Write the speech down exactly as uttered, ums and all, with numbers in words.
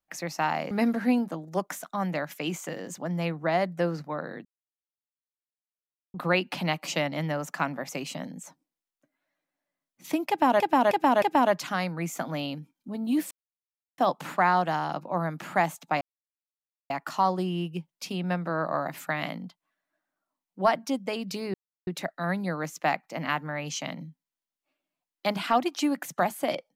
exercise, remembering the looks on their faces when they read those words. Great connection in those conversations. Think about it, about it, about it, about a time recently when you felt proud of or impressed by a colleague, team member, or a friend. What did they do to earn your respect and admiration? And how did you express it